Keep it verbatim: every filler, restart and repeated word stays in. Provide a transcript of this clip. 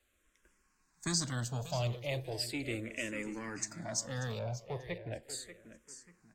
Visitors will find ample seating and a large grass area for picnics.